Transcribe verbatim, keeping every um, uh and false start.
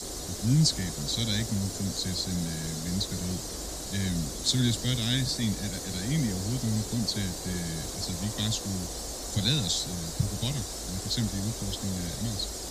videnskaben, så er der ikke nogen grund til at sende øh, mennesker derud. Øh, så vil jeg spørge dig, Sten, er der, er der egentlig overhovedet nogen grund til, at øh, altså, vi ikke bare skulle forlade os øh, på robotter, for eksempel i udforskningen af Mars?